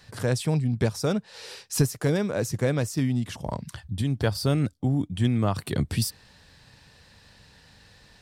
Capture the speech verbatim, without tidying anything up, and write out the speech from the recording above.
création d'une personne. Ça, c'est quand même, c'est quand même assez unique, je crois. D'une personne ou d'une marque, puisque